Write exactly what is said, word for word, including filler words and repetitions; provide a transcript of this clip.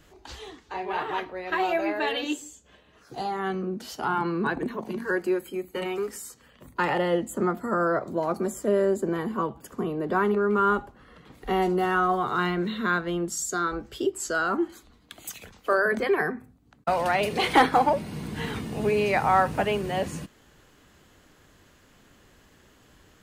I'm wow. at my grandmother's. Hi, everybody. And um, I've been helping her do a few things. I edited some of her Vlogmases and then helped clean the dining room up. And now I'm having some pizza for dinner. So right now we are putting this